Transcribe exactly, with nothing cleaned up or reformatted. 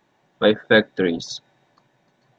by factories.